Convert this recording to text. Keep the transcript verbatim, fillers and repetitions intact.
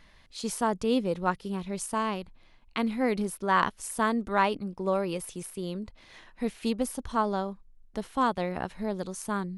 She saw David walking at her side, and heard his laugh, sun-bright and glorious he seemed, her Phoebus Apollo, the father of her little son.